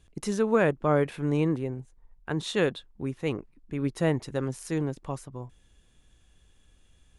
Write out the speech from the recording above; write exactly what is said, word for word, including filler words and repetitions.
It is a word borrowed from the Indians, and should, we think, be returned to them as soon as possible.